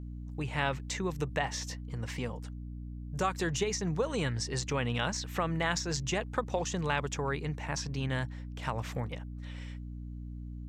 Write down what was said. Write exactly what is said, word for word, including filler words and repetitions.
We have two of the best in the field. Doctor Jason Williams is joining us from NASA's Jet Propulsion Laboratory in Pasadena, California.